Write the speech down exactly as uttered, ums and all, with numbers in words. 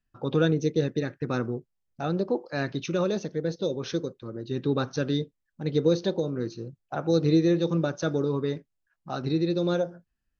কতটা নিজেকে হ্যাপি রাখতে পারবো। কারণ দেখো, আহ, কিছুটা হলেও স্যাক্রিফাইস তো অবশ্যই করতে হবে, যেহেতু বাচ্চাটি মানে কি বয়সটা কম রয়েছে। তারপর ধীরে ধীরে যখন বাচ্চা বড় হবে, আহ, ধীরে ধীরে তোমার